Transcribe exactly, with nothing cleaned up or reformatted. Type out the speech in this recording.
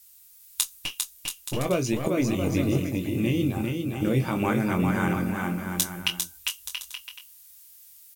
Wabaze kubiri ibiri neina noiha mwana na mwana